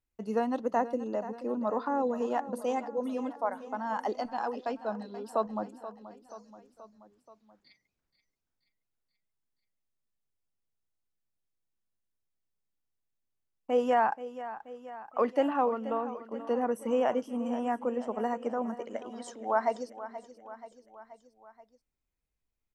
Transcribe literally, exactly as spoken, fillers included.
الdesigner بتاعة البوكيه والمروحة، وهي بس هي هتجيبهم لي يوم الفرح، فأنا قلقانة أوي، خايفة من الصدمة دي. هي قلت لها والله، قلت لها، بس هي قالت لي ان هي كل شغلها كده وما تقلقيش وهاجي.